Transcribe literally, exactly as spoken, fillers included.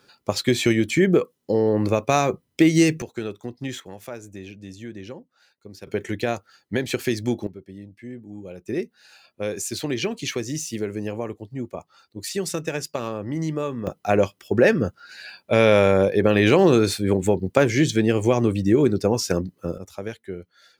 Parce que sur YouTube, on ne va pas payer pour que notre contenu soit en face des, des yeux des gens, comme ça peut être le cas, même sur Facebook, on peut payer une pub ou à la télé. Euh, ce sont les gens qui choisissent s'ils veulent venir voir le contenu ou pas. Donc si on ne s'intéresse pas un minimum à leurs problèmes, euh, et ben les gens ne euh, vont, vont pas juste venir voir nos vidéos, et notamment c'est un, un, un travers que,